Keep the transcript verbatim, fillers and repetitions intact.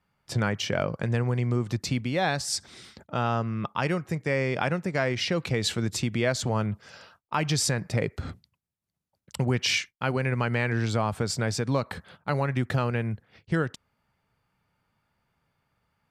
Tonight Show. And then when he moved to T B S, um, I don't think they, I don't think I showcased for the T B S one. I just sent tape, which I went into my manager's office and I said, look, I want to do Conan. Here are